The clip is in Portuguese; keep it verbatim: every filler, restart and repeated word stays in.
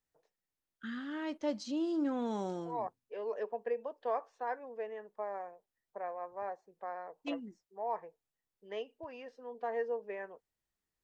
Ai, tadinho. Ó, eu, eu comprei Botox, sabe? Um veneno pra, pra lavar, assim, pra, pra ver Sim. se morre. Nem com isso não tá resolvendo.